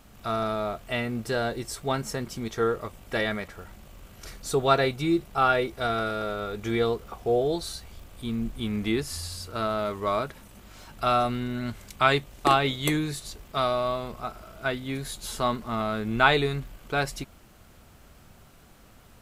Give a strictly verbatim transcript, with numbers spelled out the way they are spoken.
uh, and uh, it's one centimeter of diameter. So what I did, I uh, drilled holes in in this uh, rod. Um, I I used uh, I used some uh, nylon plastic